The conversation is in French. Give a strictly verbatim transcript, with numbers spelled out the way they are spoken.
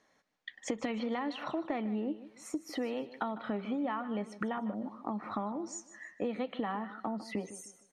C'est un village frontalier situé entre Villars-lès-Blamont en France et Réclère en Suisse.